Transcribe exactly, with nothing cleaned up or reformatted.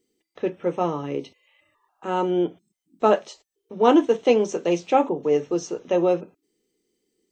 could provide. Um, but one of the things that they struggled with was that there were